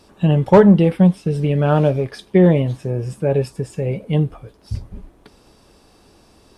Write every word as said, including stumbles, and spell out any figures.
An important difference is the amount of experiences, that is to say, inputs.